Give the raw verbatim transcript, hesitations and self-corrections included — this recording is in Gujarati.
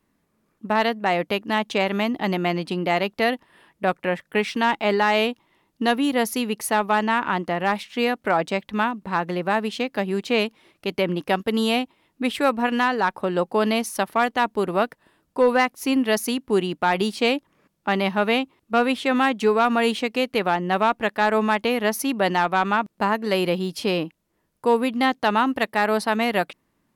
ભારત બાયોટેકના ચેરમેન અને મેનેજિંગ ડાયરેક્ટર ડોક્ટર કૃષ્ણા એલ્લાએ નવી રસી વિકસાવવાના આંતરરાષ્ટ્રીય પ્રોજેક્ટમાં ભાગ લેવા વિશે કહ્યું છે કે તેમની કંપનીએ વિશ્વભરના લાખો લોકોને સફળતાપૂર્વક કોવેક્સિન રસી પૂરી પાડી છે અને હવે ભવિષ્યમાં જોવા મળી શકે તેવા નવા પ્રકારો માટે રસી બનાવવામાં ભાગ લઈ રહી છે. કોવિડના તમામ પ્રકારો સામે રક્ષ